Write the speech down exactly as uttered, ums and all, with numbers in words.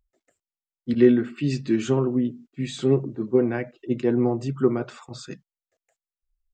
Il est le fils de Jean-Louis d'Usson de Bonnac, également diplomate français.